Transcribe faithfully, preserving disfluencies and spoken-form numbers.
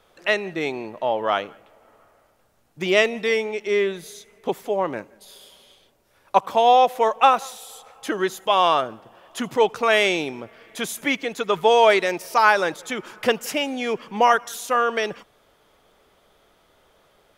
ending all right. The ending is performance, a call for us to respond, to proclaim, to speak into the void and silence, to continue Mark's sermon.